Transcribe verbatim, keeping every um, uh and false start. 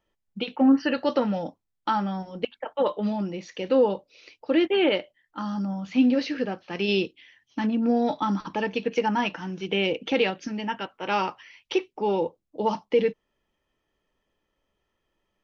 離婚することも、あの、できたとは思うんですけど、これで、あの、専業主婦だったり、何も、あの、働き口がない感じで、キャリアを積んでなかったら、結構終わってる